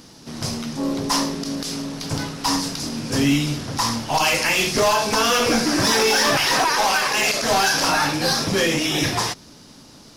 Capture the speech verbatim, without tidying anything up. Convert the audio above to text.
Me, I ain't got none. Me, I ain't got none. Me.